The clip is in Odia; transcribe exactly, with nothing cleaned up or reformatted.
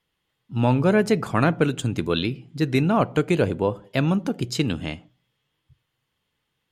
ମଙ୍ଗରାଜେ ଘଣା ପେଲୁଛନ୍ତି ବୋଲି ଯେ ଦିନ ଅଟକି ରହିବ ଏମନ୍ତ କିଛି ନୁହେଁ ।